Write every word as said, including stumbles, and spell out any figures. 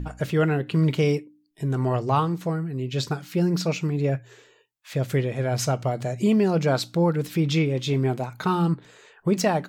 If you want to communicate in the more long form and you're just not feeling social media, feel free to hit us up at that email address, boardwithvg at gmail dot com. We tag